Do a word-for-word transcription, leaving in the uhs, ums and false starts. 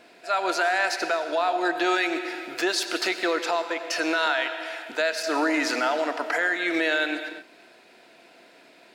As I was asked about why we're doing this particular topic tonight, that's the reason. I want to prepare you men